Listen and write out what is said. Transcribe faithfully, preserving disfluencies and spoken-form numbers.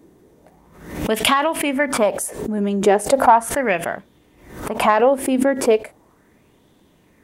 With cattle fever ticks looming just across the river, the cattle fever tick